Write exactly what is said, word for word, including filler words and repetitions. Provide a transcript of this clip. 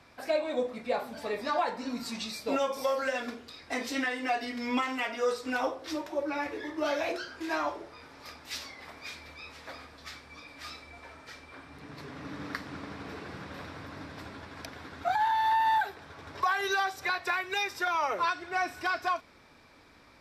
Est-ce que you go prepare food for them? Now I deal with you just stuff. No problem. And you know, you know the man at the house now. No problem. I go do right now. Ah! Bailo scatter nation. Agnes scatter.